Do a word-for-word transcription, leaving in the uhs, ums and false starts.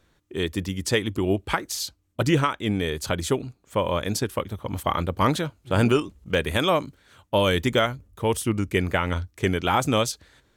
øh, det digitale bureau Pejts. Og de har en øh, tradition for at ansætte folk, der kommer fra andre brancher, så han ved, hvad det handler om. Og øh, det gør kortsluttet genganger Kenneth Larsen også.